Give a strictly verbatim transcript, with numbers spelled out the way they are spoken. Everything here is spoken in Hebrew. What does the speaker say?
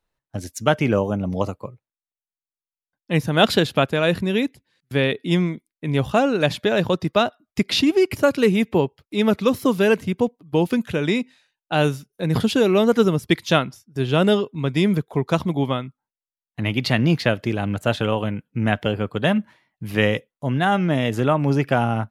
אז הצבעתי לאורן למרות הכל. אני שמח שהשפעתי עלייך נירית, ואם אני אוכל להשפיע עלייך עוד טיפה, תקשיבי קצת להיפ-הופ. אם את לא סובלת היפ-הופ באופן כללי, אז אני חושב שלא נתת לזה מספיק צ'אנס. זה ז'אנר מדהים וכל כך מגוון. אני אגיד שאני הקשבתי להמלצה של אורן מהפרק הקודם, ואומנם זה לא המוזיקה